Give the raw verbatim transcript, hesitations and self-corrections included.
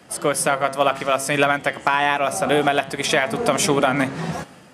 összeakadt valakivel, azt mondja, hogy lementek a pályáról, aztán ő mellettük is el tudtam súranni.